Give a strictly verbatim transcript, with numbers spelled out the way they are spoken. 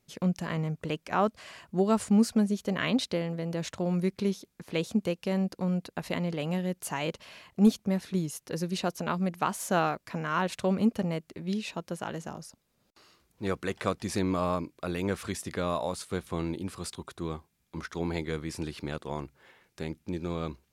unter einem Blackout. Worauf muss man sich denn einstellen, wenn der Strom wirklich flächendeckend und für eine längere Zeit nicht mehr fließt? Also wie schaut es dann auch mit Wasser, Kanal, Strom, Internet, wie schaut das alles aus? Ja, Blackout ist eben äh, ein längerfristiger Ausfall von Infrastruktur. Am Strom hängt ja wesentlich mehr dran. Da hängt nicht nur